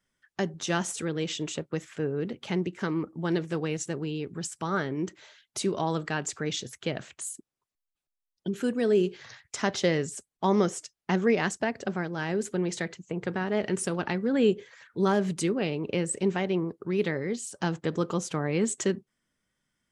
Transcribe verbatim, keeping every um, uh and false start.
a just relationship with food can become one of the ways that we respond to all of God's gracious gifts. And food really touches almost every aspect of our lives when we start to think about it. And so what I really love doing is inviting readers of biblical stories to